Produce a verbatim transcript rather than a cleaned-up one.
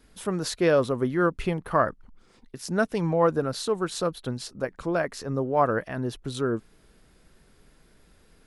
from the scales of a European carp. It's nothing more than a silver substance that collects in the water and is preserved.